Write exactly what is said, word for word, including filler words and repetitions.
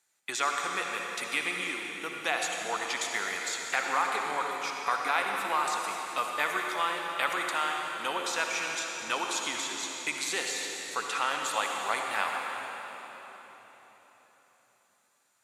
is our commitment to giving you the best mortgage experience. At Rocket Mortgage, our guiding philosophy of every client, every time, no exceptions, no excuses, exists for times like right now.